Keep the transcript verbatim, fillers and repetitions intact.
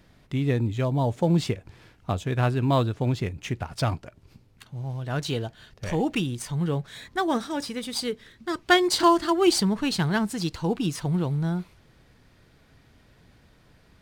敌人你就要冒风险啊，所以他是冒着风险去打仗的。哦，了解了，投笔从戎。那我很好奇的就是，那班超他为什么会想让自己投笔从戎呢？